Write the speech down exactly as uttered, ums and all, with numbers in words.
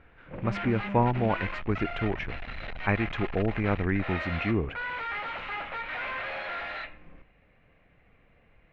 must be a far more exquisite torture, added to all the other evils endured.